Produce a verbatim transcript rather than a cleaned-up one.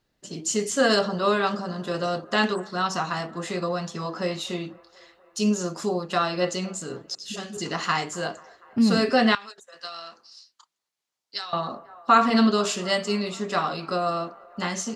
题。其次，很多人可能觉得单独抚养小孩不是一个问题，我可以去精子库找一个精子生自己的孩子，嗯、所以更加会觉得要花费那么多时间精力去找一个男性